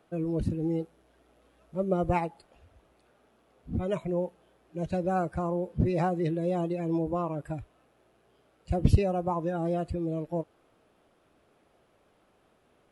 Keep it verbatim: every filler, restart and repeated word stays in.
المسلمين. أما بعد، فنحن نتذاكر في هذه الليالي المباركة تفسير بعض آيات من القرآن.